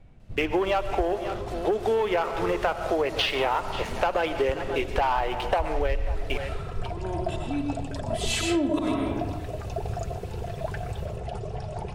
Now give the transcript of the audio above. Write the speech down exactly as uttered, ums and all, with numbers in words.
Begoniako, gogo jardunetako etxea, eztabaiden eta egitamuen